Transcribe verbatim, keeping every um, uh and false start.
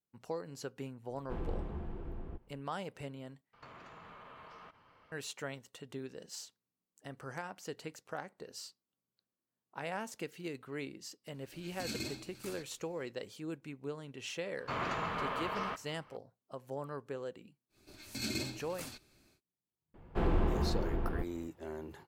importance of being vulnerable. In my opinion, there's strength to do this, and perhaps it takes practice. I ask if he agrees, and if he has a particular story that he would be willing to share to give an example of vulnerability. Enjoy. Yes, I agree, and